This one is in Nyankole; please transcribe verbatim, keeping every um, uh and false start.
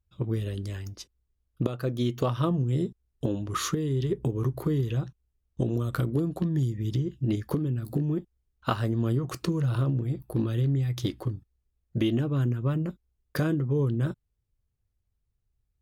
obweranyangi bakagiitwa hamwe omu bushwere oburikwera omu mwaka gw'enkumi ibiri n'ikumi na gumwe ahanyuma y'okutuura hamwe kumara emyaka ikumi. Baine abaana bana kandi boona